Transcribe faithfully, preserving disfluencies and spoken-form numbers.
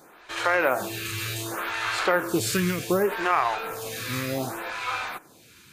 try to start this thing up right now. Uh,